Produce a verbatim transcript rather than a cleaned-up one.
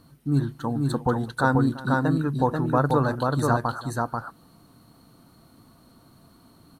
Milczą, Milczą co policzkami i Emil poczuł bardzo lekki zapach i zapach.